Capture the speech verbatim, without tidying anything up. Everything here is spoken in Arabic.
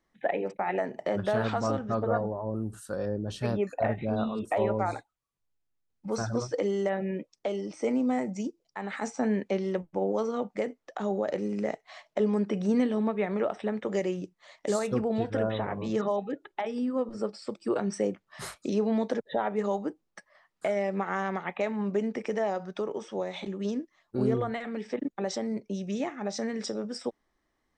ايوه فعلا ده مشاهد حصل بلطجة بسبب. وعنف، آه، مشاهد بيبقى خارجة فيه، ايوه ألفاظ. فعلا. بص بص فاهمة. ال- السينما دي انا حاسه ان اللي بوظها بجد هو ال- المنتجين اللي هم بيعملوا افلام تجاريه، اللي هو يجيبوا السبكي بقى مطرب و- شعبي هابط. ايوه بالظبط، سوبكي وامثاله. يجيبوا مطرب شعبي هابط آه، مع مع كام بنت كده بترقص وحلوين، ويلا مم. نعمل فيلم علشان يبيع، علشان الشباب الصغير